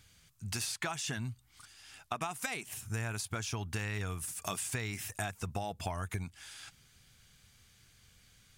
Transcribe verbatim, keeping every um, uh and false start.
discussion about faith. They had a special day of, of faith at the ballpark, and